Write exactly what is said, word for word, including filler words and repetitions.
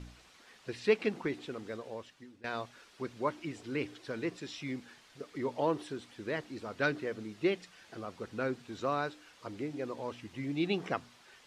The second question I'm going to ask you now, with what is left. So let's assume your answers to that is I don't have any debt and I've got no desires. I'm then going to ask you, do you need income?